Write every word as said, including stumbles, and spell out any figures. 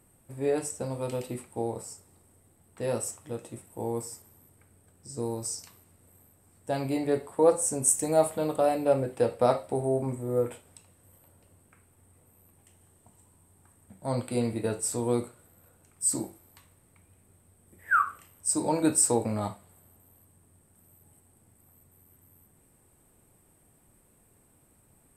Wer ist denn relativ groß? Der ist relativ groß. So. Dann gehen wir kurz ins Stingerflint rein, damit der Bug behoben wird. Und gehen wieder zurück zu, zu ungezogener.